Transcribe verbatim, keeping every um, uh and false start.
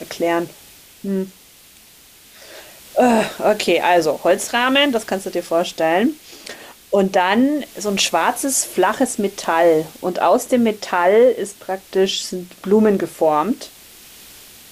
erklären. Hm. Uh, okay, also Holzrahmen, das kannst du dir vorstellen. Und dann so ein schwarzes, flaches Metall. Und aus dem Metall ist praktisch sind Blumen geformt.